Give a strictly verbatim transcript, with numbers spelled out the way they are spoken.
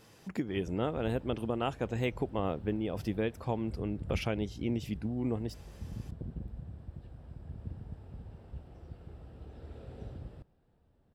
gut gewesen, ne? Weil dann hätte man drüber nachgedacht, hey, guck mal, wenn ihr auf die Welt kommt und wahrscheinlich ähnlich wie du noch nicht...